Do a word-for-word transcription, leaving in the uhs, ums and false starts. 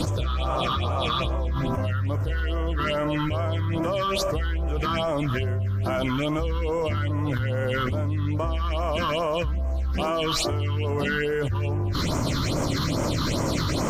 I'm a pilgrim, I'm no stranger down here, and I know I'm heaven bound. I'll sail away home.